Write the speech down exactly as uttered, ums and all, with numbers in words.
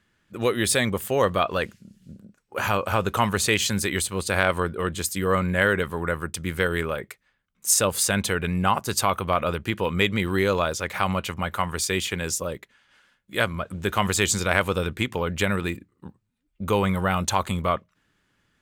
what you were saying before about like how how the conversations that you're supposed to have, or or just your own narrative or whatever, to be very like self-centered and not to talk about other people. It made me realize like how much of my conversation is like, yeah, my, the conversations that I have with other people are generally going around talking about